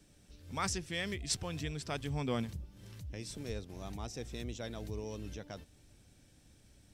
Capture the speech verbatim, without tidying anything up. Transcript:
Massa F M expandindo no estado de Rondônia. É isso mesmo, a Massa F M já inaugurou no dia